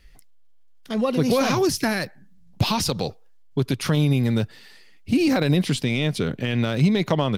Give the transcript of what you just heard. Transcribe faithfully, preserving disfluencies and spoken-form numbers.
And what did like, he well, say? How is that possible with the training and the? He had an interesting answer, and uh, he may come on the